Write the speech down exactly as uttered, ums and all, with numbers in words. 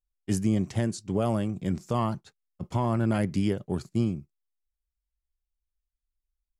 is the intense dwelling in thought upon an idea or theme.